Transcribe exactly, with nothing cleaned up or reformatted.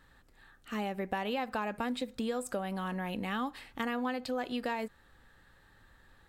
Hi everybody, I've got a bunch of deals going on right now, and I wanted to let you guys